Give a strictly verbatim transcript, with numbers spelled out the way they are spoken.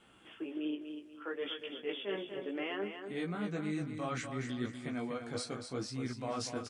ئێمە دەبێت باش بیر لێ بکەنەوە کە سەرکوەزیر باس لە